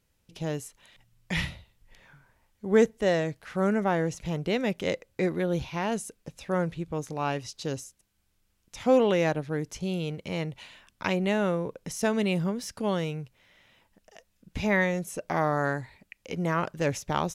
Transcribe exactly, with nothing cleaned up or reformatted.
because with the coronavirus pandemic, it, it really has thrown people's lives just totally out of routine. And I know so many homeschooling parents are now, their spouse